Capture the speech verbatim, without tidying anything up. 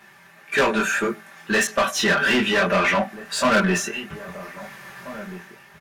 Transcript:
Cœur de Feu laisse partir Rivière d'Argent sans la blesser.